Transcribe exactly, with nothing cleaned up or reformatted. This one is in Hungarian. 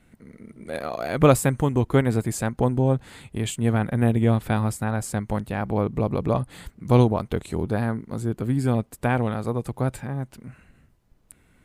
ebből a szempontból, környezeti szempontból, és nyilván energiafelhasználás szempontjából, bla bla bla, valóban tök jó, de azért a víz alatt tárolni az adatokat, hát